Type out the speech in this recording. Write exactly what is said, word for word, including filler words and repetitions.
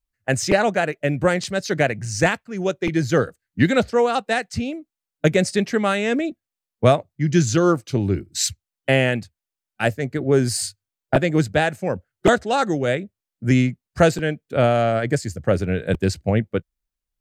And Seattle got it, and Brian Schmetzer got exactly what they deserved. You're going to throw out that team against Inter Miami? Well, you deserve to lose. And I think it was, I think it was bad form. Garth Lagerwey, the president, uh, I guess he's the president at this point, but